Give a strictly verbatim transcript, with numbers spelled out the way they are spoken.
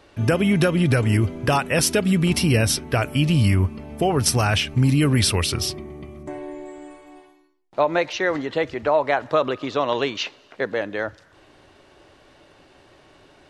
w w w dot s w b t s dot e d u forward slash media resources. Oh, make sure when you take your dog out in public, he's on a leash. Here, Ben, dear.